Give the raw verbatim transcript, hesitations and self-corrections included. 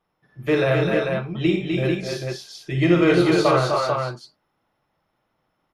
Wilhelm Leibniz, the universe of science.